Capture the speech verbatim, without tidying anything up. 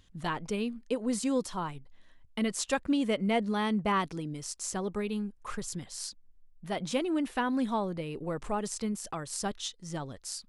That day, it was Yuletide, and it struck me that Ned Land badly missed celebrating Christmas. That genuine family holiday where Protestants are such zealots.